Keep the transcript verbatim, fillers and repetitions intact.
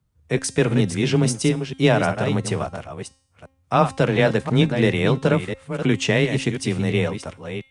эксперт в недвижимости и оратор-мотиватор. Автор ряда книг для риэлторов, включая «Эффективный риэлтор».